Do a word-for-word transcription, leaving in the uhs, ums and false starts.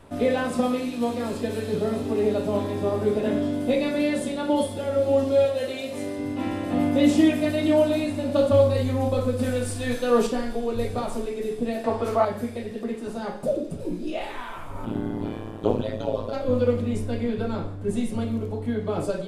Hela hans familj var ganska religiös på det hela taget, så han brukade hänga med sina mostrar och mormödrar dit. Men kyrkan i New Orleans, den tar tag där Yoruba-kulturen slutar och Shango och Legba som ligger i trädtoppen och bara skickar lite blixtar så här. Yeah! De blev döda under de kristna gudarna, precis som man gjorde på Kuba. Så att